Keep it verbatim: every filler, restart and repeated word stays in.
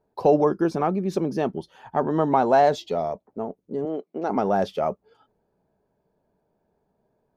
co-workers, and I'll give you some examples. I remember my last job. No, not my last job.